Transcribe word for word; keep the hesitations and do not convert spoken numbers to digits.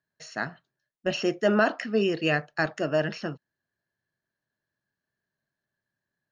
nesaf, felly dyma'r cyfeiriad ar gyfer y llyfr.